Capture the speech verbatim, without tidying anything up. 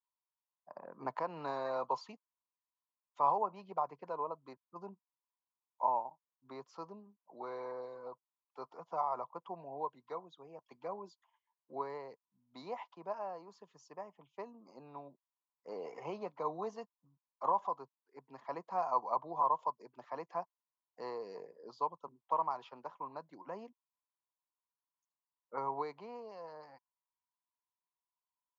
مكان بسيط، فهو بييجي بعد كده الولد بيتصدم آه، بيتصدم وتتقطع علاقتهم وهو بيتجوّز وهي بتتجوّز، وبيحكي بقى يوسف السباعي في الفيلم إنه آآ هي اتجوّزت رفضت ابن خالتها أو أبوها رفض ابن خالتها آآ الضابط المحترم علشان دخله المادي قليل، آآ وجه